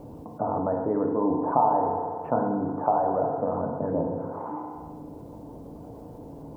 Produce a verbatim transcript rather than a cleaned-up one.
uh, my favorite little Thai, Chinese Thai restaurant. And